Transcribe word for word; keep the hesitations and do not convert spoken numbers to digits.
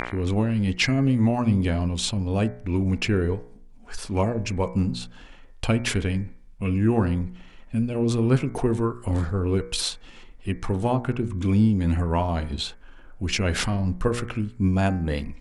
She was wearing a charming morning gown of some light blue material, with large buttons, tight-fitting, alluring, and there was a little quiver of her lips, a provocative gleam in her eyes, which I found perfectly maddening.